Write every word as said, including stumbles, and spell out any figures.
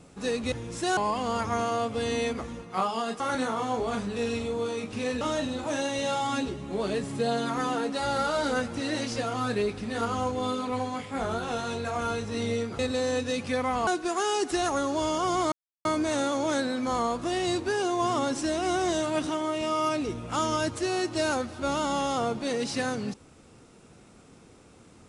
عظيم عاتنا واهلي وكل العيال والسعادة تشاركنا وروح العزيم الذكرى سبعة أعوام والماضي بواسع خيالي أتدفى بشمس